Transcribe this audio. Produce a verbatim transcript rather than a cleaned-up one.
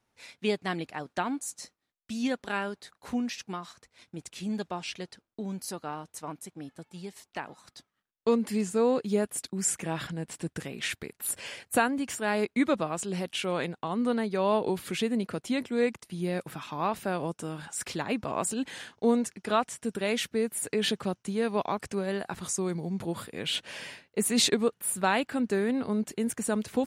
Wird nämlich auch tanzt, Bier braut, Kunst gemacht, mit Kindern bastelt und sogar zwanzig Meter tief taucht. Und wieso jetzt ausgerechnet der Dreispitz? Die Sendungsreihe über Basel hat schon in anderen Jahren auf verschiedene Quartiere geschaut, wie auf den Hafen oder das Kleinbasel. Und gerade der Dreispitz ist ein Quartier, das aktuell einfach so im Umbruch ist. Es ist über zwei Kantone und insgesamt